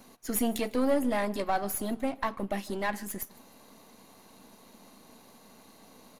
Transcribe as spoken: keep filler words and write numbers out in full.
Sus inquietudes le han llevado siempre a compaginar sus estudios